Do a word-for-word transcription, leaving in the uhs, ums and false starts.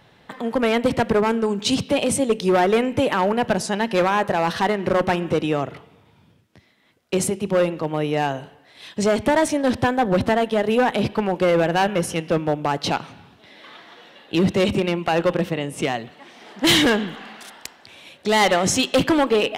Un comediante está probando un chiste, es el equivalente a una persona que va a trabajar en ropa interior. Ese tipo de incomodidad. O sea, estar haciendo stand-up o estar aquí arriba es como que de verdad me siento en bombacha. Y ustedes tienen palco preferencial. Claro, sí, es como que